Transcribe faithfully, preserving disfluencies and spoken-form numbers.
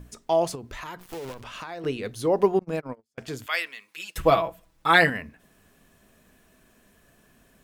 It's also packed full of highly absorbable minerals such as vitamin B twelve, iron,